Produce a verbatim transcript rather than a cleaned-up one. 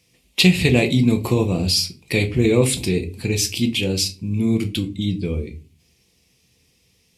Ĉefe la ino kovas, kaj plej ofte kreskiĝas nur du idoj.